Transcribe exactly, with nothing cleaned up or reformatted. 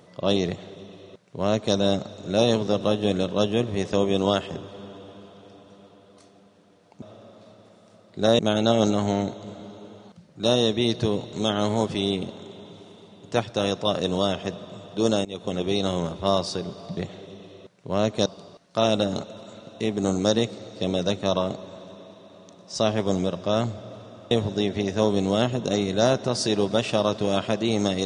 غيره. وهكذا لا يفضي الرجل للرجل في ثوب واحد، لا معناه أنه لا يبيت معه في تحت غطاء واحد دون أن يكون بينهما فاصل به. وهكذا قال ابن الملك كما ذكر صاحب المرقاة: يفضي في ثوب واحد أي لا تصل بشرة أحدهما